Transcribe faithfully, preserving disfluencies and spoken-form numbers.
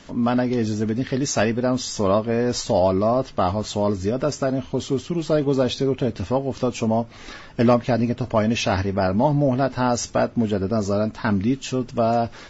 من اگه اجازه بدین خیلی سریع برم سراغ سوالات. به هر حال سوال زیاد است در این خصوص. تو روزهای گذشته دو تا اتفاق افتاد. شما اعلام کردین که تا پایان شهریور ماه مهلت هست، بعد مجددا ظاهرا تمدید شد و